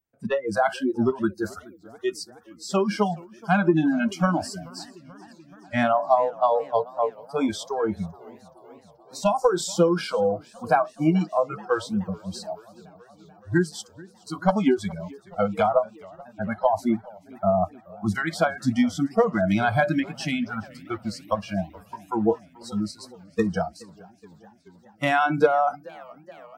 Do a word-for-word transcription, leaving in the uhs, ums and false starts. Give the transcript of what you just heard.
today is actually a little bit different. It's social, kind of in an internal sense. And I'll, I'll, I'll, I'll, I'll tell you a story here. Software is social without any other person but himself. Here's the story. So a couple years ago, I got up, had my coffee, uh, was very excited to do some programming, and I had to make a change on a particular piece of functionality for work. So this is day jobs. And uh,